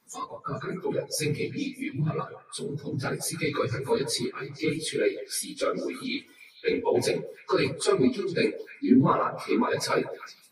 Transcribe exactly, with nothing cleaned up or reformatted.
法國家庭工人星期二與馬來總統澤連斯基舉行過一次危機處理視像會議，並保證佢哋將會堅定與馬來企埋一齊。